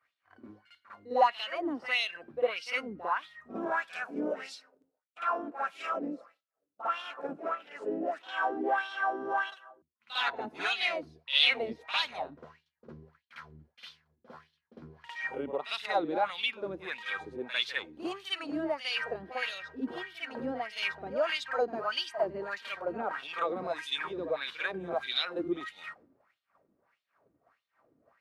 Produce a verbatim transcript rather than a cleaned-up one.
La cadena SER presenta Vacaciones en España. Reportaje al verano mil novecientos sesenta y seis. quince millones de extranjeros y quince millones de españoles protagonistas de nuestro programa. Un programa distinguido con el Premio Nacional de Turismo.